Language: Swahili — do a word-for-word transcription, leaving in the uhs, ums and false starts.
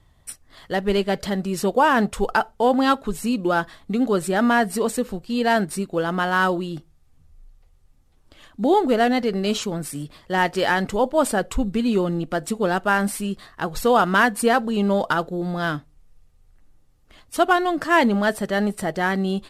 lapereka thandizo kwa anthu omwe akhuzidwa ndi ngozi ya madzi osefukira mdziko la Malawi. Bungwe la United Nations lati anthu oposa two biliyoni pa dziko lapansi akusowa madzi abwino akumwa. Tsopano nkhani mwatsatanitsatani